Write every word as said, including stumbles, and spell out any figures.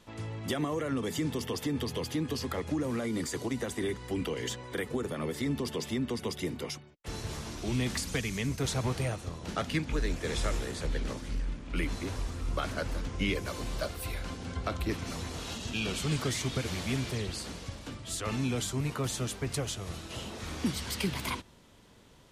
Llama ahora al novecientos doscientos doscientos o calcula online en securitas direct punto es. Recuerda novecientos doscientos doscientos. Un experimento saboteado. ¿A quién puede interesarle esa tecnología? Limpia, barata y en abundancia. ¿A quién no? Los únicos supervivientes son los únicos sospechosos. No es más que una trampa.